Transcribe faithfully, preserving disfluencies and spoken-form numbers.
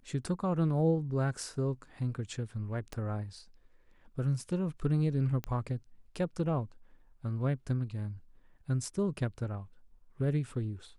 She took out an old black silk handkerchief and wiped her eyes, but instead of putting it in her pocket, kept it out and wiped them again, and still kept it out, ready for use.